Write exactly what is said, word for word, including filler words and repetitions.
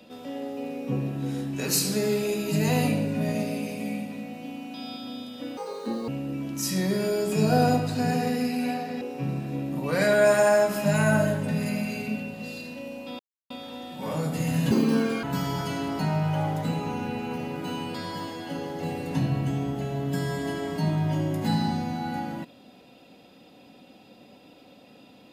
It's leading me to the place where I find peace, walking.